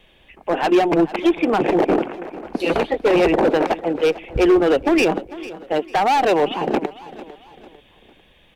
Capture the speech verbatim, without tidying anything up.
pues había muchísima gente. Yo no sé si había visto tanta gente el uno de julio, o sea, estaba rebosado.